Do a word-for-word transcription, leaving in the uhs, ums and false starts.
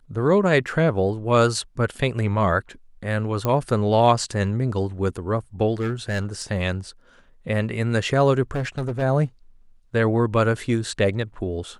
The road I traveled was but faintly marked, and was often lost and mingled with the rough boulders and the sands, and in the shallow depression of the valley there were but a few stagnant pools.